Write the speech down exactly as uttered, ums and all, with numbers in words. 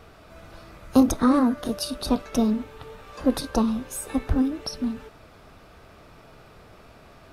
and I'll get you checked in for today's appointment.